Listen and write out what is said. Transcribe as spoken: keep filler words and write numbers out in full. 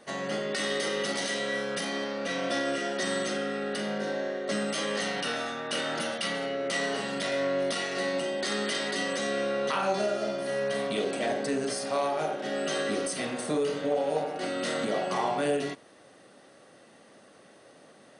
Cactus heart, your ten-foot wall, your armored